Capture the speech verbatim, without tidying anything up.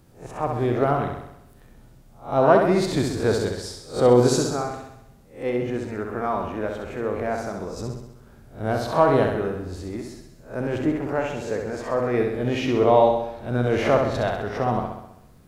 popping and drowning. I like these two statistics. So this is not age as near chronology, that's arterial gas embolism, and that's cardiac-related disease. And there's decompression sickness, hardly an issue at all, and then there's sharp attack or trauma.